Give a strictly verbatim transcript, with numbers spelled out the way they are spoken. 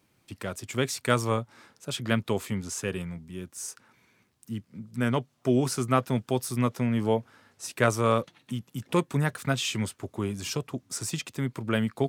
Човек си казва, сега ще гледам този филм за сериен убиец и на едно полусъзнателно, подсъзнателно ниво си казва и, и той по някакъв начин ще му успокои, защото с всичките ми проблеми, колко